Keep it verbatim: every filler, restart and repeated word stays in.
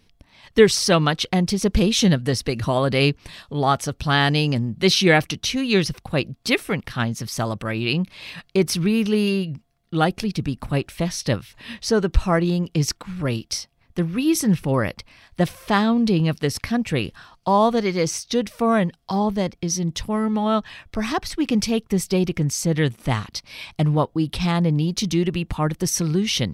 There's so much anticipation of this big holiday, lots of planning, and this year, after two years of quite different kinds of celebrating, it's really likely to be quite festive. So the partying is great. The reason for it, the founding of this country, all that it has stood for and all that is in turmoil, perhaps we can take this day to consider that and what we can and need to do to be part of the solution